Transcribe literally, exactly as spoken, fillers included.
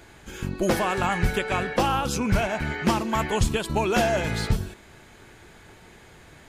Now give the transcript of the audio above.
που βάλαν και καλπάζουνε μαρματοσιές πολλές.